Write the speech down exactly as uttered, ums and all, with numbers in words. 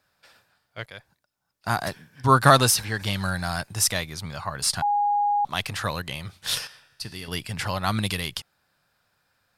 Okay. Uh, regardless if you're a gamer or not, this guy gives me the hardest time. My controller game to the Elite controller, and I'm going to get eight kills.